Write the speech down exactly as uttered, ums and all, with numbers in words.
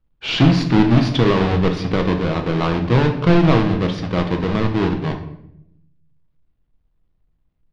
Ŝi studis ĉe la Universitato de Adelajdo kaj la Universitato de Melburno.